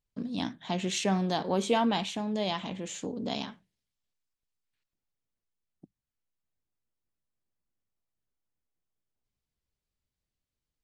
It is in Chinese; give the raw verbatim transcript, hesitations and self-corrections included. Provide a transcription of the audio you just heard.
怎么样？还是生的？我需要买生的呀，还是熟的呀？